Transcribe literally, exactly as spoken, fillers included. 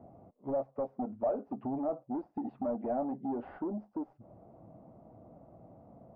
was das mit Wald zu tun hat, wüsste ich mal gerne Ihr schönstes